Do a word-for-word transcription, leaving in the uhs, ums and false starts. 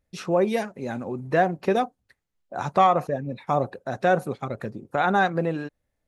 شويه يعني قدام كده، هتعرف يعني الحركه، هتعرف الحركه دي. فانا من